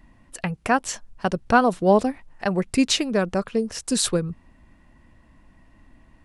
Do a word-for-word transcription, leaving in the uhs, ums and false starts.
and Cat had a pan of water and were teaching their ducklings to swim.